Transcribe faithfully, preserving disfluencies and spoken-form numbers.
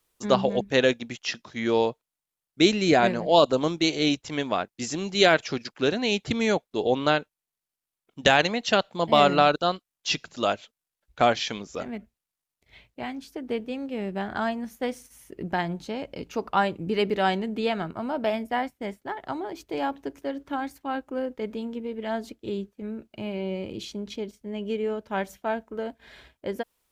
Hı daha hı. opera gibi çıkıyor. Belli yani Evet. o adamın bir eğitimi var. Bizim diğer çocukların eğitimi yoktu. Onlar derme çatma Evet. barlardan çıktılar karşımıza. Evet. Yani işte dediğim gibi ben aynı ses bence e, çok aynı, birebir aynı diyemem ama benzer sesler ama işte yaptıkları tarz farklı. Dediğin gibi birazcık eğitim e, işin içerisine giriyor. Tarz farklı. E,